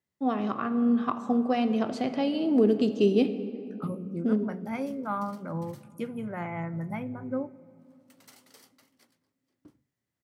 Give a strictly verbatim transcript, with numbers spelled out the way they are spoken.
Ngoài họ ăn họ không quen thì họ sẽ thấy mùi nó kỳ kỳ ấy. Ừ, nhiều lúc Ừm. mình thấy ngon đồ, giống như là mình thấy mắm ruốc.